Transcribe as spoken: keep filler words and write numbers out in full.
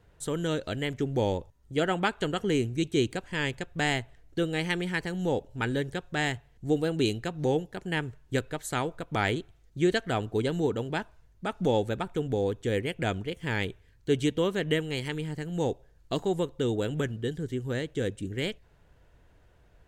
Số nơi ở Nam Trung Bộ, gió Đông Bắc trong đất liền duy trì cấp hai, cấp ba, từ ngày hai mươi hai tháng một mạnh lên cấp ba, vùng ven biển cấp bốn, cấp năm, giật cấp sáu, cấp bảy. Dưới tác động của gió mùa Đông Bắc, Bắc Bộ và Bắc Trung Bộ trời rét đậm rét hại. Từ chiều tối và đêm ngày hai mươi hai tháng một, ở khu vực từ Quảng Bình đến Thừa Thiên Huế trời chuyển rét.